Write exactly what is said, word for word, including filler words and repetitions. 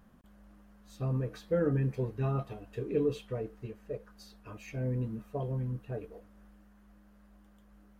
Some experimental data to illustrate the effects are shown in the following table.